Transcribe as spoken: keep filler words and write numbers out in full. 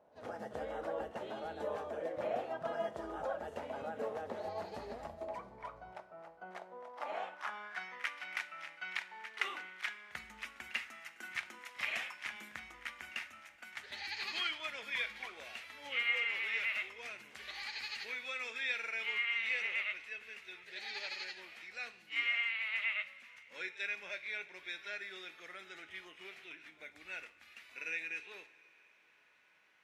Hoy tenemos aquí al propietario del corral de los chivos sueltos y sin vacunar. Regresó